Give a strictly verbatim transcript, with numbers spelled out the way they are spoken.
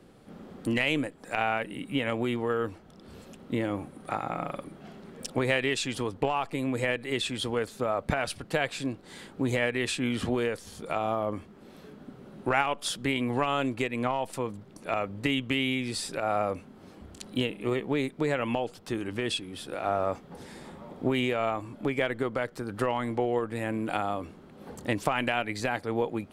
name it. Uh, you know, we were, you know, uh, we had issues with blocking. We had issues with uh, pass protection. We had issues with um, routes being run, getting off of uh, D Bs. Uh, you, we we had a multitude of issues. Uh, we uh, we got to go back to the drawing board and uh, and find out exactly what we